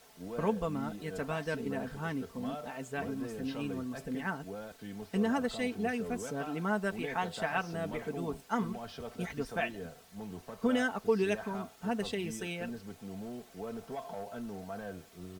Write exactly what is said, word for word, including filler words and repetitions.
ربما يتبادر إلى أذهانكم أعزائي المستمعين والمستمعات أن هذا الشيء لا يفسر لماذا في حال شعرنا بحدوث أمر يحدث فعلا. هنا أقول لكم هذا الشيء يصير